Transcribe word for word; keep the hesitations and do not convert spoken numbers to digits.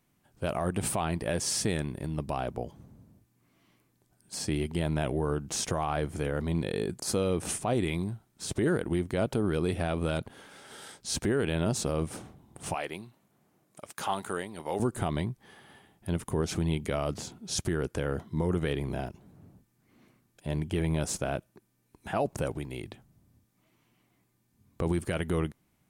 that are defined as sin in the Bible. See, again, that word strive there. I mean, it's a fighting spirit. We've got to really have that spirit in us of fighting, of conquering, of overcoming. And, of course, we need God's Spirit there motivating that and giving us that help that we need. But we've got to go to